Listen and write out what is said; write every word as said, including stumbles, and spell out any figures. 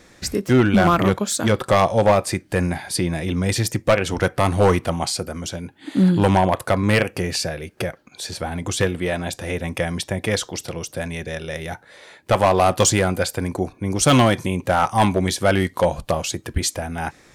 Kyllä, Marokossa. Jotka ovat sitten siinä ilmeisesti parisuhdettaan hoitamassa tämmöisen mm. lomamatkan merkeissä, eli siis vähän niin kuin selviää näistä heidän käymistään keskustelusta ja niin edelleen. Ja tavallaan tosiaan tästä, niin kuin, niin kuin sanoit, niin tämä ampumisvälykohtaus sitten pistää nämä